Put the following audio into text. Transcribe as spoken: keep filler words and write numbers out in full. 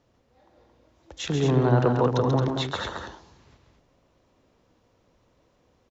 пчелиная работа мультик.